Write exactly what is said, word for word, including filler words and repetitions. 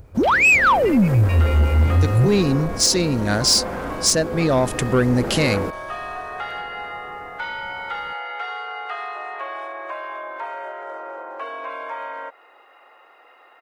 The queen, seeing us, sent me off to bring the king.